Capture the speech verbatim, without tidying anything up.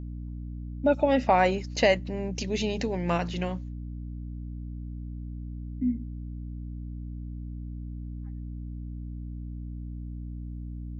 Ma come fai? Cioè, mm, ti cucini tu, immagino. Mm.